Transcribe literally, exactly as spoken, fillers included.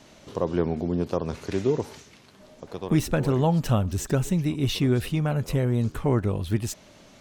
We spent a long time discussing the issue of humanitarian corridors. We dis-